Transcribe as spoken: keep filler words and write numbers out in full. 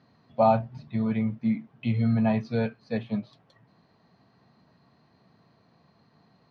baths during the dehumanizer sessions.